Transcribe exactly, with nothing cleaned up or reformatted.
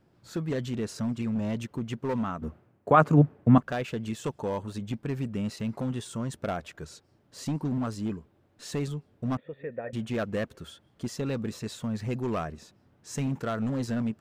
sob a direção de um médico diplomado. quatro. Uma caixa de socorros e de previdência em condições práticas. cinco. Um asilo. seis. Uma sociedade de adeptos, que celebre sessões regulares, sem entrar num exame